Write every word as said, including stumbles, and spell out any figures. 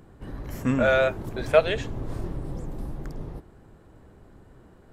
Hm. Äh, bist du fertig?